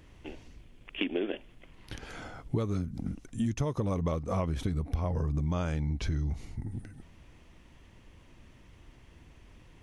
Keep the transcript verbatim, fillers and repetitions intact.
keep moving. Well, the, you talk a lot about, obviously, the power of the mind to